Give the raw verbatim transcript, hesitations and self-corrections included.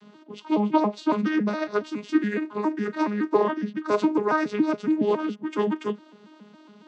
What's going on Sunday night at the City of Columbia County authorities because of the rising of the waters which overtook